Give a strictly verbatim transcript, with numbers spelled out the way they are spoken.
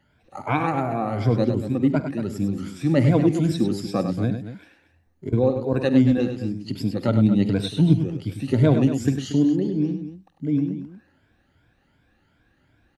A jogada do filme é bem bacana, assim. O filme é realmente silencioso, sabe, né? Agora que a menina, tipo assim, aquela menininha que ela é surda, que fica realmente sem som nenhum, nenhum.